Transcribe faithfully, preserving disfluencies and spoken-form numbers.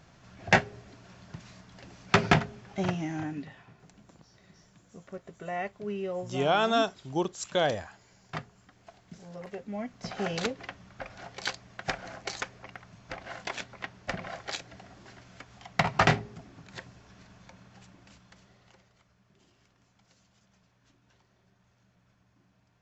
And we'll put the black wheels Диана on. Гурцкая. A little bit more tape.